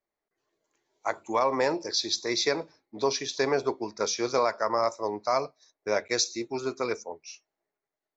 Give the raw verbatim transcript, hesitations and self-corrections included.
Actualment existeixen dos sistemes d'ocultació de la càmera frontal per a aquest tipus de telèfons.